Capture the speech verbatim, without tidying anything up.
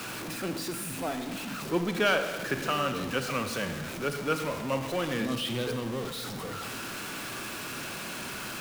I'm just like. Well, we got Ketanji. That's what I'm saying. That's that's what my point is. No, she has no votes.